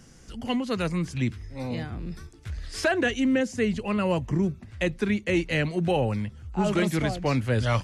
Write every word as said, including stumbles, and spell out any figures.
Kgomoso doesn't sleep. Oh. Yeah. Send an e-message on our group at three a.m. Ubone. Who's I'll going respond. to respond first? Yeah.